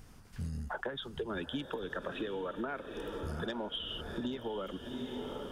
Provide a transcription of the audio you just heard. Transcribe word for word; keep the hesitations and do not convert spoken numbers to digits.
Acá es un tema de equipo, de capacidad de gobernar. Tenemos diez gobern